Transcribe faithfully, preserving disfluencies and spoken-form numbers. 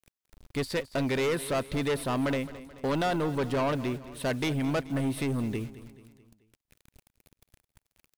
ਕਿਸੇ ਅੰਗਰੇਜ਼ ਸਾਥੀ ਦੇ ਸਾਹਮਣੇ ਉਹਨਾਂ ਨੂੰ ਵਜਾਉਣ ਦੀ ਸਾਡੀ ਹਿੰਮਤ ਨਹੀਂ ਸੀ ਹੁੰਦੀ.